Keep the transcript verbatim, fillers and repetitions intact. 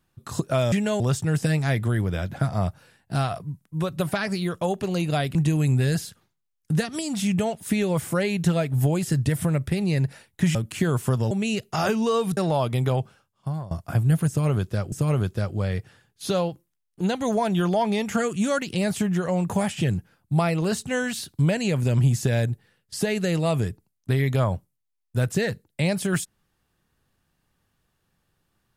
uh, you know, listener thing. I agree with that. Uh-uh. Uh, but the fact that you're openly like doing this, that means you don't feel afraid to like voice a different opinion because you're a cure for the me. I love dialogue and go, huh, I've never thought of it that thought of it that way. So number one, your long intro, you already answered your own question. My listeners, many of them, he said, say they love it. There you go. That's it. Answers.